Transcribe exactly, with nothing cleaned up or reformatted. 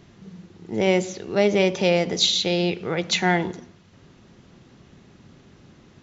This visited she returned.